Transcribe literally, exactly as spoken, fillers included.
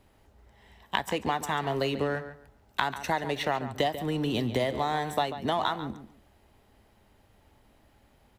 I take my time and labor. I try to make sure I'm definitely meeting deadlines. Like, no, I'm